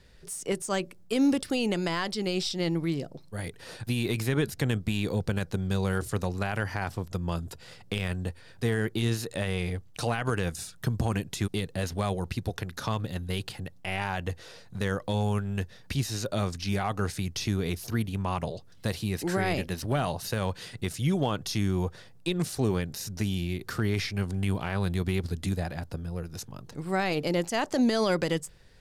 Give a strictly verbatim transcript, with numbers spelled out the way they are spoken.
It's it's like in between imagination and real. Right. The exhibit's going to be open at the Miller for the latter half of the month, and there is a collaborative component to it as well, where people can come and they can add their own pieces of geography to a three D model that he has created right. as well. So if you want to influence the creation of New Island, you'll be able to do that at the Miller this month. Right. And it's at the Miller, but it's